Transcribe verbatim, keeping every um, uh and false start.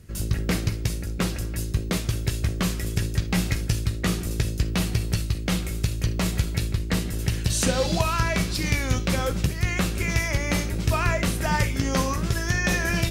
So why'd you go picking fights that you'll lose?